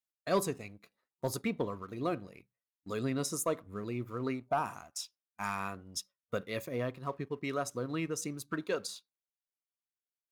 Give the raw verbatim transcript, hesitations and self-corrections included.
I also think lots of people are really lonely. Loneliness is, like, really, really bad, and but if A I can help people be less lonely, this seems pretty good.